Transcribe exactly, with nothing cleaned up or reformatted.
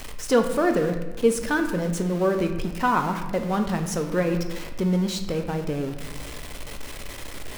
Still further, his confidence in the worthy Picard, at one time so great, diminished day by day.